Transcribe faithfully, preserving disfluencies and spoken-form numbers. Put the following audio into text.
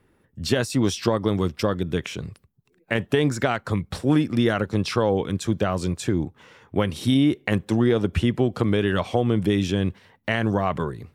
Jesse was struggling with drug addiction. And things got completely out of control in two thousand two when he and three other people committed a home invasion and robbery.